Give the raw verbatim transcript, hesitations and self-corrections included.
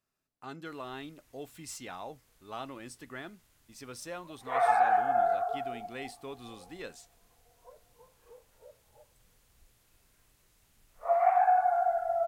underline oficial lá no Instagram. E se você é um dos nossos alunos aqui do Inglês Todos os Dias,